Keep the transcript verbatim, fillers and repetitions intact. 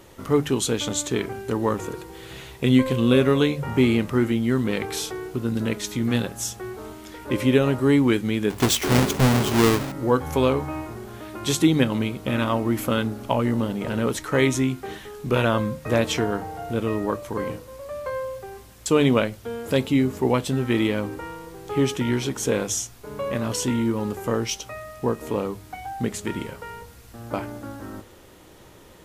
Pro Tools sessions too. They're worth it. And you can literally be improving your mix within the next few minutes. If you don't agree with me that this transforms your workflow, just email me and I'll refund all your money. I know it's crazy, but I'm that sure that it'll work for you. So anyway, thank you for watching the video. Here's to your success, and I'll see you on the first workflow mix video. Bye.